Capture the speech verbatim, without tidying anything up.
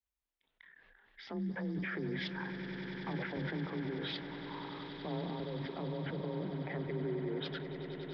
Some paint trees are for chemical use, while others are washable and can be reused.